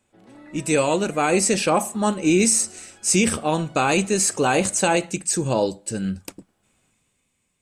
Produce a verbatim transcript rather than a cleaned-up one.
Idealerweise schafft man es, sich an beides gleichzeitig zu halten.